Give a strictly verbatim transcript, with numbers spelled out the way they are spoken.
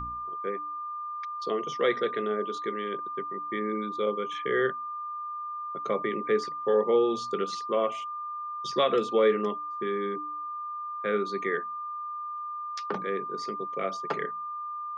Okay, so I'm just right clicking now, just giving you different views of it here. I copied and pasted four holes to the slot. The slot is wide enough to house the gear. Okay, the simple plastic gear.